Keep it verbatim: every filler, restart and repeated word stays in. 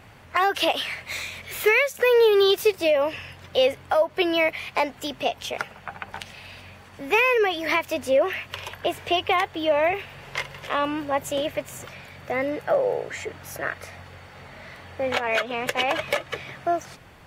Okay, first thing you need to do is open your empty pitcher. Then what you have to do is pick up your, um, let's see if it's done. Oh, shoot, it's not. There's water in here, sorry. Well,